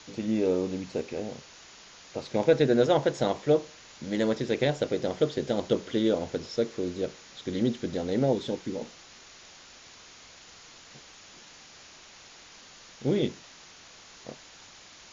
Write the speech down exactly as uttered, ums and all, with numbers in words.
Je t'ai dit euh, au début de sa carrière. Parce qu'en fait, Eden Hazard, en fait, c'est un flop, mais la moitié de sa carrière, ça n'a pas été un flop, c'était un top player, en fait, c'est ça qu'il faut se dire. Parce que limite, tu peux te dire Neymar aussi en plus grand. Oui,